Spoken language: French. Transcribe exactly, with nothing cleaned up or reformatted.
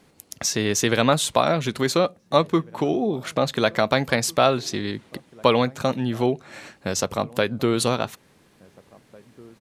C'est, c'est vraiment super. J'ai trouvé ça un peu court. Je pense que la campagne principale, c'est pas loin de trente niveaux. Euh, ça prend peut-être deux heures à faire.